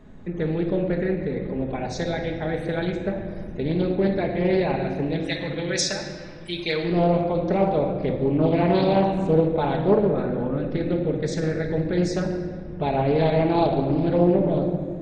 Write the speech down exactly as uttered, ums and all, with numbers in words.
gente muy competente como para ser la que encabece la lista, teniendo en cuenta que ella de ascendencia cordobesa y que uno de los contratos que pugnó Granada fueron para Córdoba. Luego no entiendo por qué se le recompensa para ir a Granada como número uno